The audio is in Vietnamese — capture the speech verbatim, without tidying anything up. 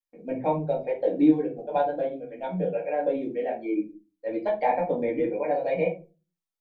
Mình không cần phải tự build được một cái database, nhưng mình phải nắm được là cái database dùng để làm gì, tại vì tất cả các phần mềm đều phải có database hết.